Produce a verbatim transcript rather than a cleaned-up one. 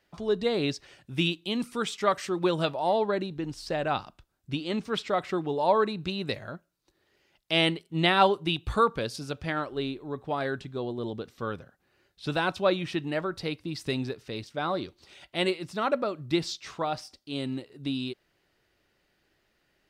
couple of days, the infrastructure will have already been set up. The infrastructure will already be there. And now the purpose is apparently required to go a little bit further. So that's why you should never take these things at face value. And it's not about distrust in the